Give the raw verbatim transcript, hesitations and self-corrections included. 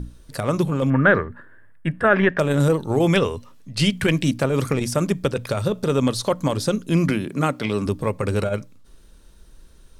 கலந்து கொள்ள முன்னர் இத்தாலிய தலைநகர் ரோமில் ஜி டுவெண்டி தலைவர்களை சந்திப்பதற்காக பிரதமர் ஸ்காட் மாரிசன் இன்று நாட்டிலிருந்து புறப்படுகிறார்.